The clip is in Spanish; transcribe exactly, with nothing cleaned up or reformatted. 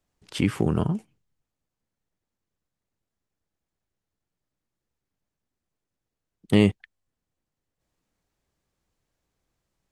Chifu, ¿no? Eh,